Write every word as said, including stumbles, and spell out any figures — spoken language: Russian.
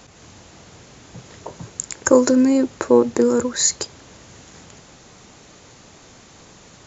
колдуны по белорусски